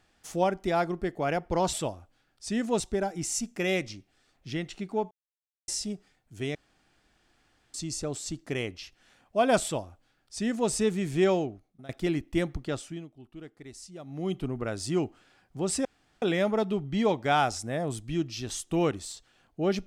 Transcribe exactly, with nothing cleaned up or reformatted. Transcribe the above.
Forte Agropecuária Pro só. Se você esperar, e Sicredi, gente que conhece, vem aqui, se é o Sicredi. Olha só, se você viveu naquele tempo que a suinocultura crescia muito no Brasil, você lembra do biogás, né? Os biodigestores. Hoje